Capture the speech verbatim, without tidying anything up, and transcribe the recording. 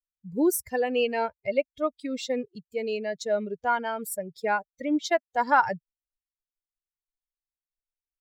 भूस्खलनेन electrocution इत्यनेन च मृतानां संख्या त्रिंशत् तः